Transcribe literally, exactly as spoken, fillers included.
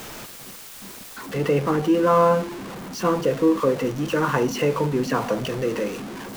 你哋快啲啦！三隻都佢哋依家喺車公廟站等緊你哋，